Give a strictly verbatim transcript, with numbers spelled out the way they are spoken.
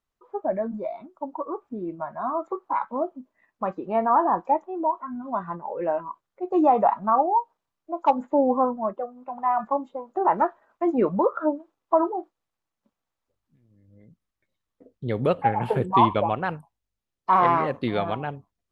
rất là đơn giản, không có ướp gì mà nó phức tạp hết. Mà chị nghe nói là các cái món ăn ở ngoài Hà Nội là họ- cái cái giai đoạn nấu á, nó công phu hơn ngoài trong trong Nam phải không Sang? Tức là nó nó nhiều bước hơn, á, có đúng không? Nhiều bước Hay rồi, là nó phải từng tùy món vào vậy? món ăn. Em nghĩ là À tùy vào món à ăn.